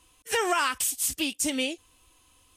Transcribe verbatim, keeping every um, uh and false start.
The rocks speak to me.